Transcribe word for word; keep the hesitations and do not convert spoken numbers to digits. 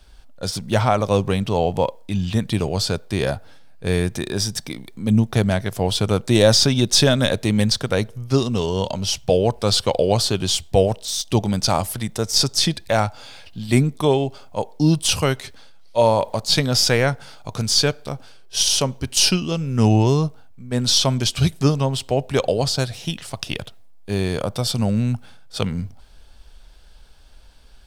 Altså, jeg har allerede rantet over, hvor elendigt oversat det er. Øh, det, altså, men nu kan jeg mærke, at jeg fortsætter. Det er så irriterende, at det er mennesker, der ikke ved noget om sport, der skal oversætte sportsdokumentar, fordi der så tit er lingo og udtryk og, og ting og sager og koncepter, som betyder noget, men som, hvis du ikke ved noget om sport, bliver oversat helt forkert. Øh, og der er så nogen, som...